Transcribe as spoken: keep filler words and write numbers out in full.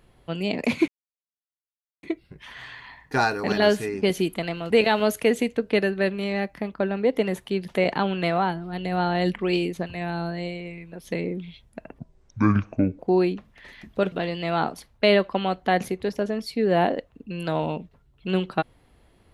con nieve. Claro, En bueno, las sí. que sí tenemos, digamos que si tú quieres ver nieve acá en Colombia, tienes que irte a un nevado, a Nevado del Ruiz, a Nevado de, no sé, Del Coco. Cuy, por varios nevados. Pero como tal, si tú estás en ciudad, no, nunca.